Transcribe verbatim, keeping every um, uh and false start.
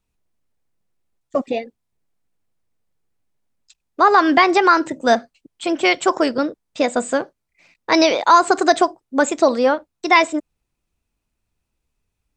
Çok iyi. Valla bence mantıklı. Çünkü çok uygun piyasası. Hani al satı da çok basit oluyor. Gidersin